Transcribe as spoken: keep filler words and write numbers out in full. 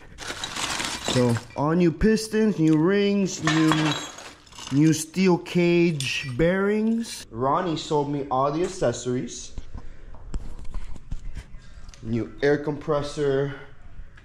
So all new pistons, new rings, new new steel cage bearings. Ronnie sold me all the accessories. New air compressor,